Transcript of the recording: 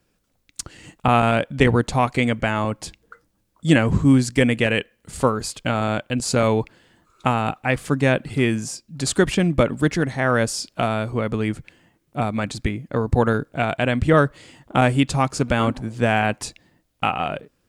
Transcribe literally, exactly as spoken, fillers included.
uh, they were talking about, you know, who's going to get it first. Uh, and so uh, I forget his description, but Richard Harris, uh, who I believe uh, might just be a reporter uh, at N P R, uh, he talks about that uh,